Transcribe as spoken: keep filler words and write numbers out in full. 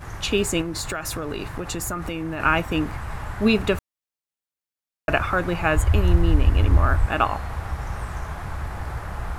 chasing stress relief, which is something that I think we've defined that it hardly has any meaning anymore at all.